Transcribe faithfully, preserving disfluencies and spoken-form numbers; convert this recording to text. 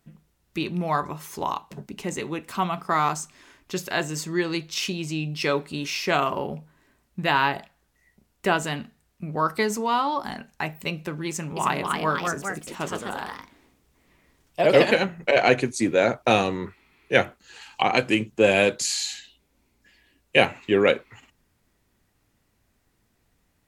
be more of a flop, because it would come across just as this really cheesy, jokey show that doesn't work as well. And I think the reason why it why works, works is because, because of that. that. Okay. okay. I could see that. Um, yeah. I think that, yeah, you're right.